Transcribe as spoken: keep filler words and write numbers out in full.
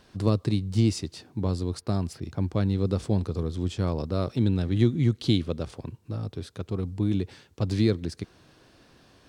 два, три, десять базовых станций компании Vodafone, которая звучала, да, именно ю кей Vodafone, да, то есть которые были, подверглись